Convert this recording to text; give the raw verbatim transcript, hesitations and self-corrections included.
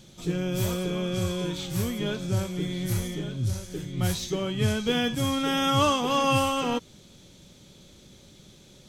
چشموی زمین مشکای بدون آب